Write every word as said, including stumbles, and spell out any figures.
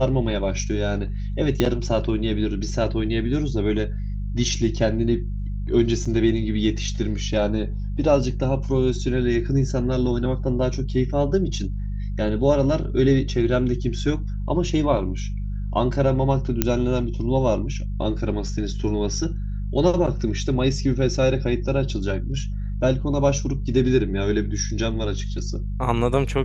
sarmamaya başlıyor yani. Evet, yarım saat oynayabiliyoruz, bir saat oynayabiliyoruz da böyle dişli, kendini öncesinde benim gibi yetiştirmiş yani birazcık daha profesyonele yakın insanlarla oynamaktan daha çok keyif aldığım için yani bu aralar öyle bir çevremde kimse yok ama şey varmış. Ankara Mamak'ta düzenlenen bir turnuva varmış. Ankara Masa Tenisi turnuvası. Ona baktım işte Mayıs gibi vesaire kayıtları açılacakmış. Belki ona başvurup gidebilirim ya, öyle bir düşüncem var açıkçası. Anladım, çok